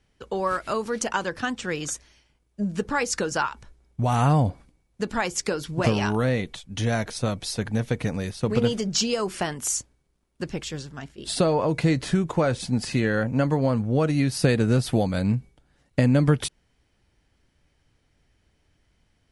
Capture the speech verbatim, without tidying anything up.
or over to other countries, the price goes up. Wow. The price goes way the up. The rate jacks up significantly. So, We but need if, to geofence the pictures of my feet. So, okay, two questions here. Number one, what do you say to this woman? And number two,